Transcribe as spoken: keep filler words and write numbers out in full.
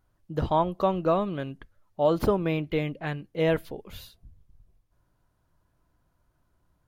The Hong Kong government also maintained an air force.